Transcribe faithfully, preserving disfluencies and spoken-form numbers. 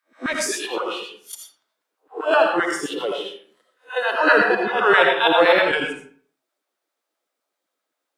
Brick situation. What about brick situation? And I wonder if the